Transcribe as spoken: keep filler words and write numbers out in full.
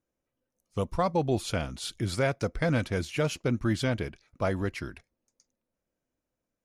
The probable sense is that the pennant has just been presented by Richard.